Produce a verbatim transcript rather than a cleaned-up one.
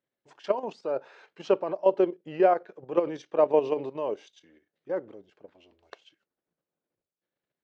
W książce pisze pan o tym, jak bronić praworządności. Jak bronić praworządności?